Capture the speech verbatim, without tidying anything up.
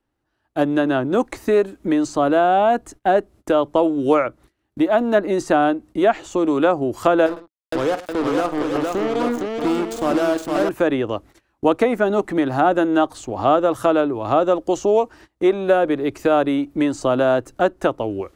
أننا نكثر من صلاة التطوع، لأن الإنسان يحصل له خلل ويحصل له قصور في صلاة الفريضة. وكيف نكمل هذا النقص وهذا الخلل وهذا القصور إلا بالإكثار من صلاة التطوع؟